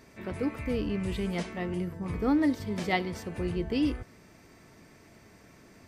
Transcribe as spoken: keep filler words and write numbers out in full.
продукты, и мы Жене отправили в Макдональдс, взяли с собой еды.